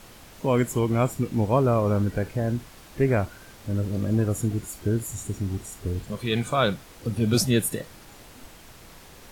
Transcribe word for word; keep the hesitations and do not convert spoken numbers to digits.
vorgezogen hast mit dem Roller oder mit der Can, Digga, wenn das am Ende das ein gutes Bild ist, ist das ein gutes Bild. Auf jeden Fall. Und wir müssen jetzt